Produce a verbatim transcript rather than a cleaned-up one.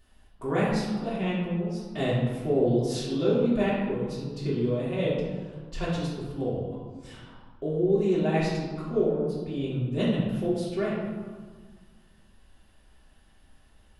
Grasp the handles and fall slowly backwards until your head touches the floor, all the elastic cords being then at full strength.